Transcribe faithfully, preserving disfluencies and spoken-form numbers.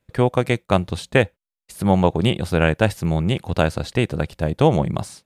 強化月間として質問箱に寄せられた質問に答えさせていただきたいと思います。